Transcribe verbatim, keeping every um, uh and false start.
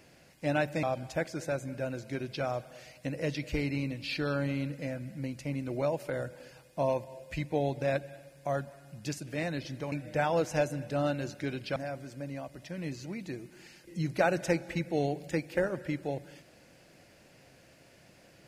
And I think um, Texas hasn't done as good a job in educating, ensuring, and maintaining the welfare of people that are disadvantaged. And don't Dallas hasn't done as good a job, have as many opportunities as we do. You've got to take people, take care of people